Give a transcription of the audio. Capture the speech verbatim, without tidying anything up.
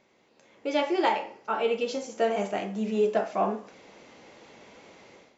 which I feel like our education system has like deviated from